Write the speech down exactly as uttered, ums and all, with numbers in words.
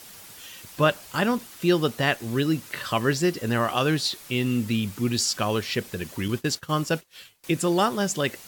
But I don't feel that that really covers it, and there are others in the Buddhist scholarship that agree with this concept. It's a lot less like